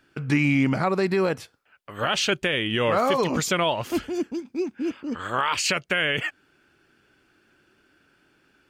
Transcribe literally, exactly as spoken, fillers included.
Redeem. How do they do it? Rashate, you're oh. fifty percent off. Rashate.